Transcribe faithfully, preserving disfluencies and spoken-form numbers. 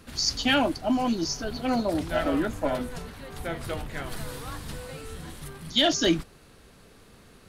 Just count. I'm on the steps. I don't know what the hell you're from. Steps don't count. Yes, they